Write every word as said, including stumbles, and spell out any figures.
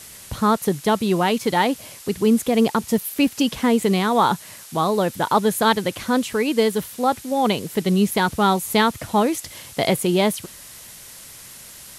Parts of W A today, with winds getting up to fifty kays an hour. While over the other side of the country, there's a flood warning for the New South Wales South Coast. The S E S